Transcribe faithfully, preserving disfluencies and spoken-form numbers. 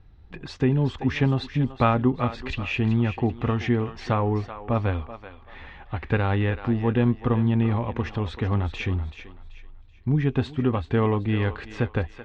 stejnou zkušeností pádu a vzkříšení, jakou prožil Saul Pavel, a která je původem proměny jeho apoštolského nadšení. Můžete studovat teologii, jak chcete,